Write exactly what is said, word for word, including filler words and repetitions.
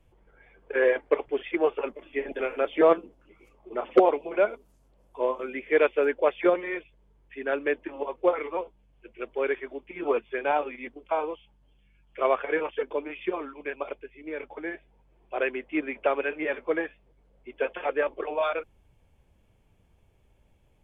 eh, propusimos al presidente de la Nación una fórmula con ligeras adecuaciones. Finalmente hubo acuerdo entre el Poder Ejecutivo, el Senado y diputados. Trabajaremos en comisión lunes, martes y miércoles para emitir dictamen el miércoles y tratar de aprobar